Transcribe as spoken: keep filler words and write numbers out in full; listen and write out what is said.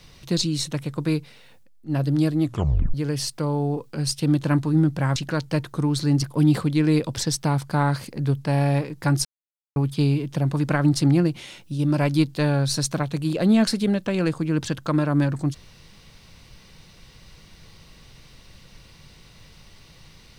kteří se tak jakoby nadměrně klidili s, tou, s těmi Trumpovými právy. Příklad Ted Cruz, Lindsey, oni chodili o přestávkách do té kanceláře, kterou ti Trumpovi právníci měli, jim radit se strategií a nijak se tím netajili, chodili před kamerami a dokonce